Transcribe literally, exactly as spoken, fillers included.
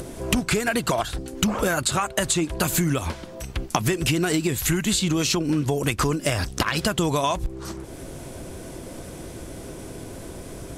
Du kender det godt. Du er træt af ting, der fylder. Og hvem kender ikke flyttesituationen, hvor det kun er dig, der dukker op?